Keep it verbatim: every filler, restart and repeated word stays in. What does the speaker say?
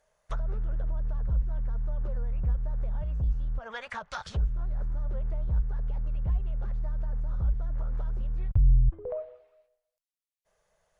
Kapı burada botta kaplar kaplar buraları kaplar de hali sisi paraları kaplar. Yasla yasla burada yasla kendini kaybet başlardan sağ harfan pantan filtre.